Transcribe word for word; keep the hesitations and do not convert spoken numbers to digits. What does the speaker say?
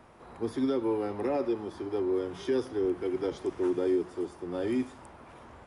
Мы всегда бываем рады, мы всегда бываем счастливы, когда что-то удается восстановить.